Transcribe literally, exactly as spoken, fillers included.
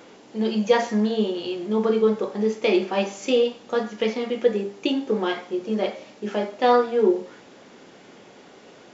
you know, it's just me, nobody going to understand if I say, because depression people, they think too much, they think that if I tell you